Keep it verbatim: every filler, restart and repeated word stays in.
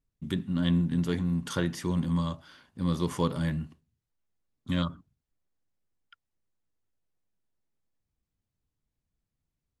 binden einen in solchen Traditionen immer, immer sofort ein. Ja,